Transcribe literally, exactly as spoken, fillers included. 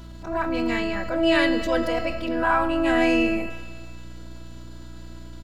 ต้องทำยังไงอ่ะก็เนี่ยหนูชวนเจ๊ไปกินเหล้านี่ไง